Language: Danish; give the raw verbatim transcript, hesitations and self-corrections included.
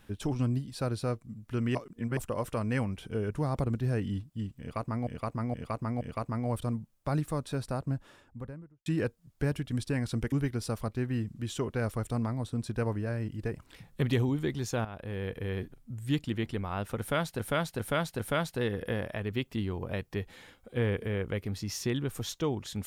to tusind og ni, så er det så blevet mere end oftere og oftere nævnt. Du har arbejdet med det her i, i ret mange år, ret mange år, ret mange år, ret mange år efterhånden. Bare lige for til at starte med, hvordan vil du sige, at bæredygtige investeringer som udviklede sig fra det, vi, vi så der for efterhånden mange år siden, til der, hvor vi er i, i dag? Jamen, det har udviklet sig øh, øh, virkelig, virkelig meget. For det første, første, første, første øh, er det vigtigt jo, at øh, øh, hvad kan man sige, selve forståelsen